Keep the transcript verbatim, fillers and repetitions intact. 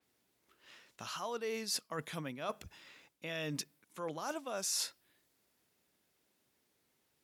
The holidays are coming up, and for a lot of us,